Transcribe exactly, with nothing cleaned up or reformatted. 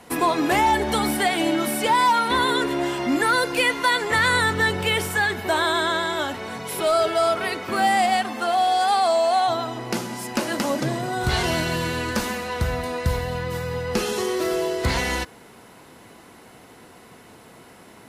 Momentos de ilusión, no queda nada que salvar, solo recuerdos que borrar.